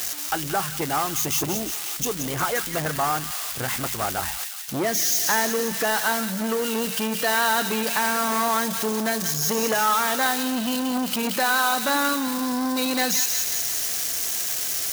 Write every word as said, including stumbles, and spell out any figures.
अल्लाह के नाम से शुरू जो निहायत मेहरबान रहमत वाला है। यस्अलुका अहलुल किताबि अन तुनज़्ज़िल अलैहिम किताबन मिनस